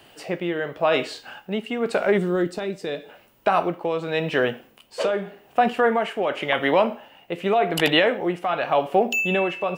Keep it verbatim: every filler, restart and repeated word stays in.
tibia in place, and if you were to over rotate it, that would cause an injury. So thank you very much for watching, everyone. If you liked the video or you found it helpful, you know which button